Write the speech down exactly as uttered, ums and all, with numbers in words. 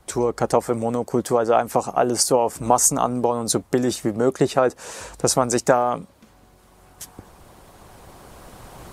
Kartoffelmonokultur, also einfach alles so auf Massen anbauen und so billig wie möglich halt, dass man sich da